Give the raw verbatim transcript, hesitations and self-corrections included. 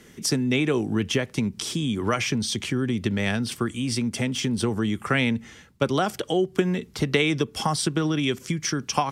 It's in NATO rejecting key Russian security demands for easing tensions over Ukraine, but left open today the possibility of future talks